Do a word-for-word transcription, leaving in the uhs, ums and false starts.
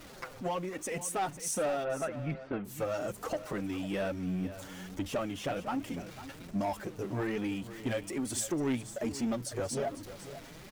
Well, I mean, it's it's that uh, that use of, uh, of copper in the um, the Chinese shadow banking market that really, you know, it, it was a story eighteen months ago. So. Yeah.